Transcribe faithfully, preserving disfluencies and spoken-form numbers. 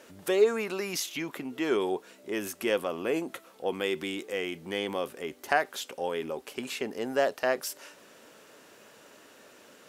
very least you can do is give a link or maybe a name of a text or a location in that text.